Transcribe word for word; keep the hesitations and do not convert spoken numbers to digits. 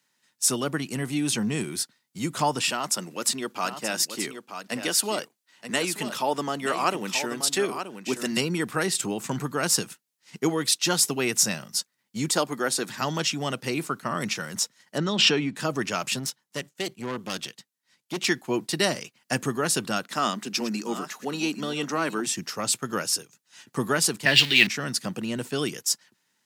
Celebrity interviews or news, you call the shots on what's in your podcast queue. And guess what? And now you can call them on your auto insurance too with the Name Your Price tool from Progressive. It works just the way it sounds. You tell Progressive how much you want to pay for car insurance, and they'll show you coverage options that fit your budget. Get your quote today at Progressive dot com to join the over twenty-eight million drivers who trust Progressive. Progressive Casualty Insurance Company and Affiliates.